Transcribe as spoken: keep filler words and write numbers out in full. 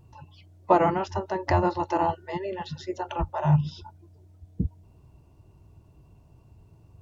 Però no estan tancades lateralment i necessiten reparar-se.